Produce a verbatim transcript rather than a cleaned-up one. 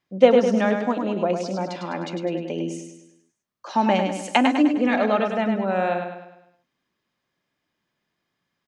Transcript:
there was no point in me wasting my time to read these comments. And I think, you know, a lot of them were